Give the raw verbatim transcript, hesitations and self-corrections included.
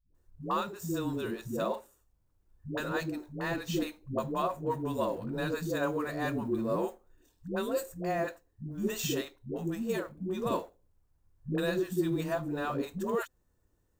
on the cylinder itself, and I can add a shape above or below. And as I said, I want to add one below. And let's add this shape over here below. And as you see, we have now a torus